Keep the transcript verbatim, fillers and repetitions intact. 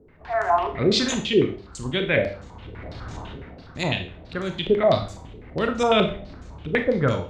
At least you didn't shoot, so we're good there. Man, can't believe you took off. Where did the, the victim go?